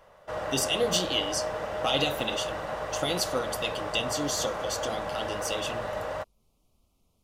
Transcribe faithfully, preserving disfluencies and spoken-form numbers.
This energy is, by definition, transferred to the condenser's surface during condensation.